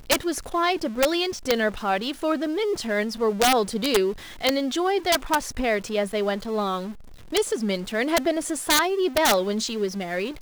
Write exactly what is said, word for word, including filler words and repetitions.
It was quite a brilliant dinner party, for the Minturns were well-to-do, and enjoyed their prosperity as they went along. Missus Minturn had been a society belle when she was married,